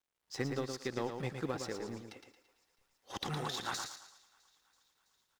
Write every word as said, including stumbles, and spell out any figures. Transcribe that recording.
千之助の目くばせを見て、お供をします。